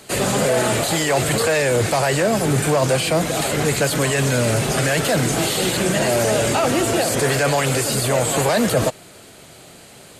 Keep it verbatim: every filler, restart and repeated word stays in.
qui amputerait euh, par ailleurs le pouvoir d'achat des classes moyennes euh, américaines. Euh, c'est évidemment une décision souveraine qui appartient